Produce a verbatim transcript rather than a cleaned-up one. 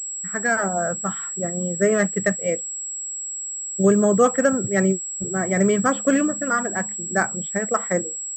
حاجة صح، يعني زي ما الكتاب قال. والموضوع كده م يعني ما يعني ما ينفعش كل يوم مثلًا أعمل أكل، لأ مش هيطلع حلو.